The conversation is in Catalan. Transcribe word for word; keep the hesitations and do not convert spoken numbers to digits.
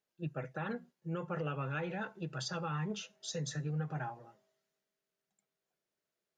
I, per tant, no parlava gaire i passava anys sense dir una paraula.